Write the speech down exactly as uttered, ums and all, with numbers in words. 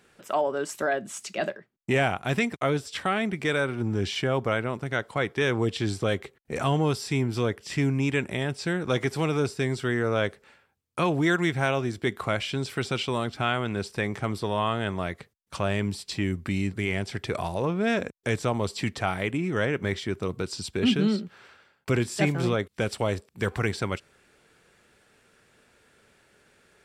It's all of those threads together. Yeah, I think I was trying to get at it in this show, but I don't think I quite did, which is like, it almost seems like too neat an answer. Like, it's one of those things where you're like, oh, weird, we've had all these big questions for such a long time, and this thing comes along and like claims to be the answer to all of it. It's almost too tidy, right? It makes you a little bit suspicious. Mm-hmm. But it seems Definitely. like that's why they're putting so much